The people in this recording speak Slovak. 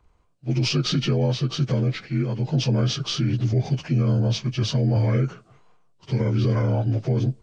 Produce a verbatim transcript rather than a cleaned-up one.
budú sexy tela, sexy tanečky a dokonca najsexy dôchodkyňa na svete Salma Hayek, ktorá vyzerá, no povedzme,